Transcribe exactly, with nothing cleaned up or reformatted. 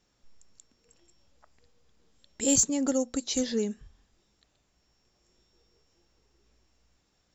песни группы чижи